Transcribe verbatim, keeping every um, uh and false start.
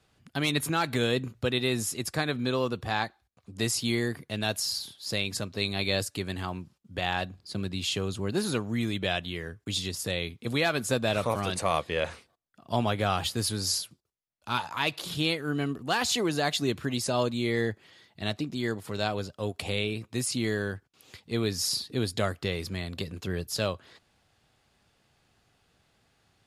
I mean, it's not good, but it is. It's kind of middle of the pack this year, and that's saying something, I guess, given how bad some of these shows were. This was a really bad year. We should just say, if we haven't said that up Off front, the top, yeah. Oh my gosh, this was. I, I can't remember. Last year was actually a pretty solid year, and I think the year before that was okay. This year, it was it was dark days, man, getting through it. So.